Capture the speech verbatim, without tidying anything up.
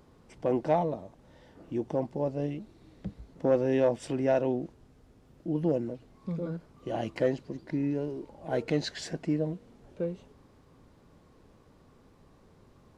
espancá-la e o cão pode, pode auxiliar o, o dono. Uhum. E há cães porque há cães que se atiram. Pois.